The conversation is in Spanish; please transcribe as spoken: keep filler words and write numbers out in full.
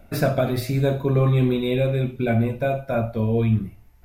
Desaparecida colonia minera del planeta Tatooine.